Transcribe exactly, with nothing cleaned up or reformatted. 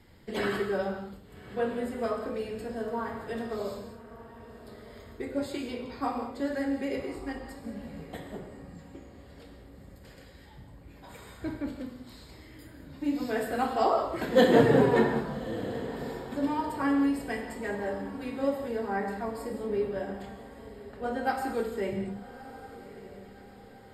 Years ago, when Lizzie welcomed me into her life in a home, because she knew how much her then babies meant to me. Even worse than I thought. The more time we spent together, we both realised how similar we were. Whether that's a good thing